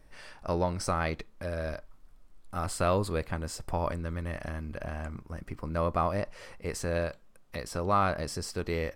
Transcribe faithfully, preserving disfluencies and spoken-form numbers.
alongside uh, ourselves. We're kind of supporting them in it and um, letting people know about it. It's a it's a large, it's a study